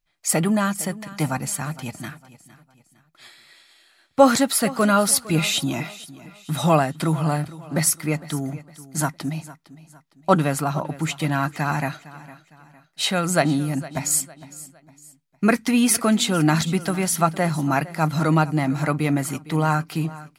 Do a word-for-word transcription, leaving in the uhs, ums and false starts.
sedmnáct set devadesát jedna. Pohřeb se konal spěšně, v holé truhle, bez květů, za tmy. Odvezla ho opuštěná kára. Šel za ní jen pes. Mrtvý skončil na hřbitově svatého Marka v hromadném hrobě mezi tuláky